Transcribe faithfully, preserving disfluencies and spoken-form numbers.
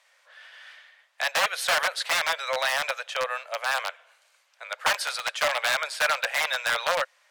And David's servants came into the land of the children of Ammon. And the princes of the children of Ammon said unto Hanun their lord,